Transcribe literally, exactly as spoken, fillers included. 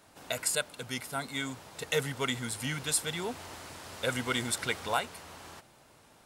Except a big thank you to everybody who's viewed this video, everybody who's clicked like,